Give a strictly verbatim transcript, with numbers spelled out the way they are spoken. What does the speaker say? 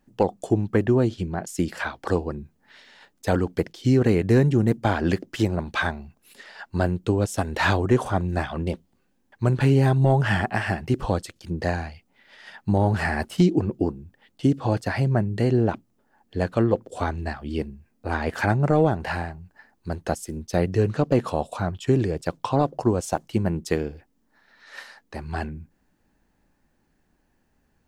ปกคลุมไปด้วยหิมะสีขาวโพลนเจ้าลูกเป็ดขี้เหร่เดินอยู่ในป่าลึกเพียงลำพังมันตัวสั่นเทาด้วยความหนาวเหน็บมันพยายามมองหาอาหารที่พอจะกินได้มองหาที่อุ่นๆที่พอจะให้มันได้หลับแล้วก็หลบความหนาวเย็นหลายครั้งระหว่างทางมันตัดสินใจเดินเข้าไปขอความช่วยเหลือจากครอบครัวสัตว์ที่มันเจอแต่มัน